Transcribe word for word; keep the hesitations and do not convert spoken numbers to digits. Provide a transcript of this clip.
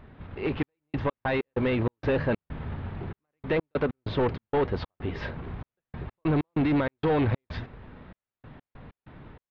Ik weet niet wat hij ermee wil zeggen, maar ik denk dat het een soort boodschap is. Van de man die mijn zoon heeft